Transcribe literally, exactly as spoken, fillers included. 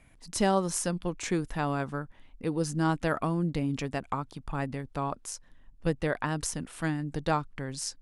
To tell the simple truth, however, it was not their own danger that occupied their thoughts, but their absent friend, the doctor's.